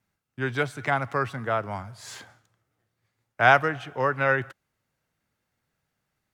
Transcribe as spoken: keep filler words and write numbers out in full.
You're just the kind of person God wants. Average, ordinary